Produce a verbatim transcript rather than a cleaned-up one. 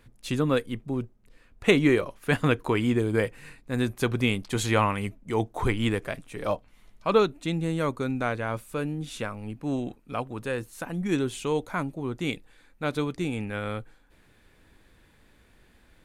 其中的一部配乐哦，非常的诡异，对不对？但是这部电影就是要让你有诡异的感觉哦。好的，今天要跟大家分享一部老谷在三月的时候看过的电影。那这部电影呢，